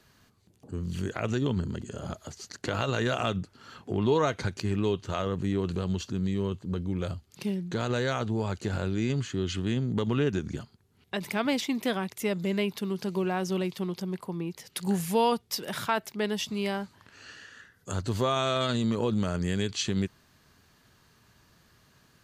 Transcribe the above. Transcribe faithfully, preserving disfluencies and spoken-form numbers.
ועד היום הם, קהל היעד הוא לא רק הקהילות הערביות והמוסלמיות בגולה. כן. קהל היעד הוא הקהלים שיושבים במולדת גם. עד כמה יש אינטראקציה בין העיתונות הגולה הזו לעיתונות המקומית? תגובות אחת בין השנייה? התופעה היא מאוד מעניינת,